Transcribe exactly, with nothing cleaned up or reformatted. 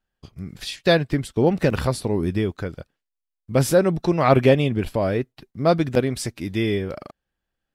فيش تاني تمسكه، ممكن يخسروا ايديه وكذا، بس لانه بيكونوا عرقانين بالفايت ما بيقدر يمسك ايديه